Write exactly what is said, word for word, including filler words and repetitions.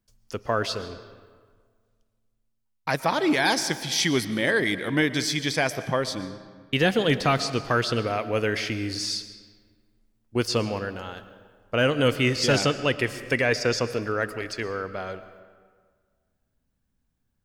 The parson. I thought he asked if she was married, or maybe does he just ask the parson? He definitely talks to the parson about whether she's with someone or not. But I don't know if he says yeah. something, like if the guy says something directly to her about